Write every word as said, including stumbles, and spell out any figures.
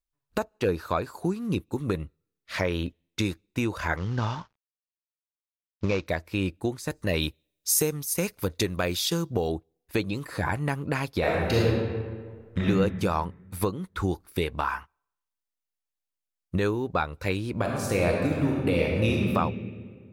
tách rời khỏi khối nghiệp của mình hay triệt tiêu hẳn nó. Ngay cả khi cuốn sách này xem xét và trình bày sơ bộ về những khả năng đa dạng trên, lựa chọn vẫn thuộc về bạn. Nếu bạn thấy bánh xe cứ luôn đè nghiến vào